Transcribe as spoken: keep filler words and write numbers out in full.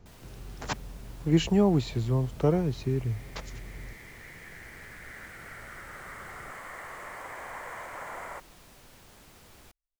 вишневый сезон вторая серия